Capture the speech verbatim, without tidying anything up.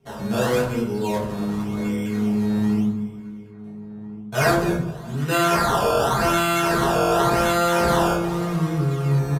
الرحمن الرحيم ألف لام